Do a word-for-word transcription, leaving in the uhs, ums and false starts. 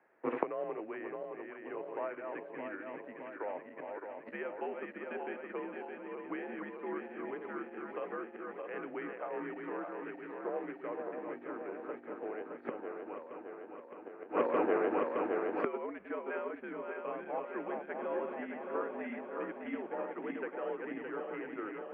The phenomenal wave, you know, five and six meters, keeps strong. They have both the Pacific Coast wind resource in winter and summer, and the wave power resource, and it's the strongest obviously in winter, but it's some component in summer as well. Well, so I want to jump now to uh, offshore wind technology. Currently, the appeal of offshore wind technology in Europeans are